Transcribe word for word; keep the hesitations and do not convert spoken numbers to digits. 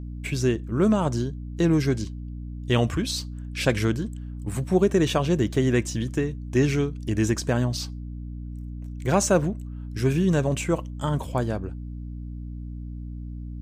diffusés le mardi et le jeudi. Et en plus, chaque jeudi, vous pourrez télécharger des cahiers d'activités, des jeux et des expériences. Grâce à vous, je vis une aventure incroyable.